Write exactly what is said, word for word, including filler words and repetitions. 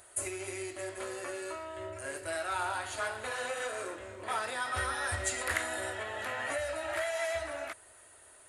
እጠራሻለሁ ማርያም አንቺን